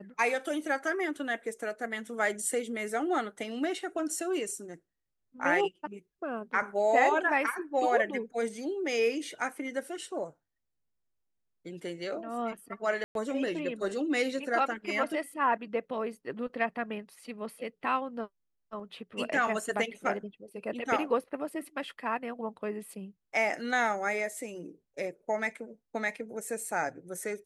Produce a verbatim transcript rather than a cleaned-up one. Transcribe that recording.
Aí eu tô em tratamento, né? Porque esse tratamento vai de seis meses a um ano. Tem um mês que aconteceu isso, né? Meu Aí, pai amado. Sério que agora, vai isso agora, tudo? depois de um mês, a ferida fechou. Entendeu? Nossa. Agora, depois de um Ei, mês. Depois de prima. um mês de E como que tratamento. você sabe depois do tratamento se você tá ou não? Não, tipo, é Então, que essa você tem que bactéria fazer. dentro de você, que é até Então, perigoso pra você se machucar, né? Alguma coisa assim. é, não, aí assim, é, como é que, como é que você sabe? Você